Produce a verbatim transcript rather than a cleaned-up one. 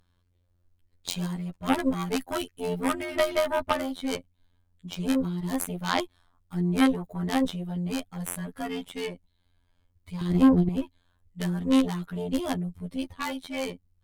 જ્યારે પણ મારે કોઈ એવો નિર્ણય લેવો પડે છે જે મારા સિવાય અન્ય લોકોના જીવનને અસર કરે છે, ત્યારે મને ડરની લાગણીની અનુભૂતિ થાય છે.